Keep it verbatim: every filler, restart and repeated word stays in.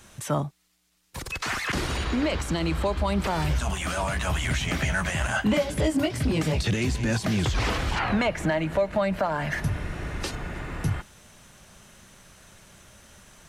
Mix ninety-four point five. W L R W, Champaign-Urbana. This is Mix Music. Today's best music. Mix ninety-four point five.